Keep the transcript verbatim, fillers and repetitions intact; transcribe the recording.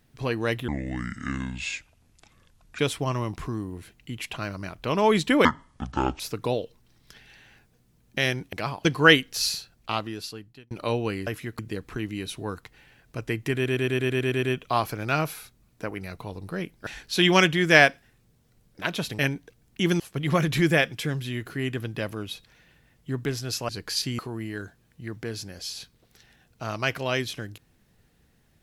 play regularly is just want to improve each time I'm out. Don't always do it, but that's the goal. And God, the greats obviously didn't always if you their previous work, but they did it, it, it, it, it, it, it often enough that we now call them great. So you want to do that, not just in, and even, but you want to do that in terms of your creative endeavors, your business life, exceed career, your business. Uh, Michael Eisner